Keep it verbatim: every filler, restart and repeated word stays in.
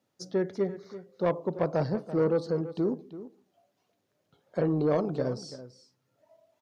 State के तो आपको पता है fluorescent tube and neon gas.